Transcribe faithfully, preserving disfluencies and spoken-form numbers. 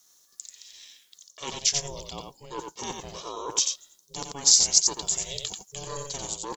È ricevuto per primo Hurt, dove si è stato ferito durante lo sbarco